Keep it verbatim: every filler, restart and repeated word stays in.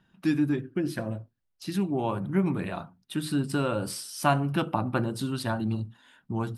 对对对，混淆了。其实我认为啊，就是这三个版本的蜘蛛侠里面，我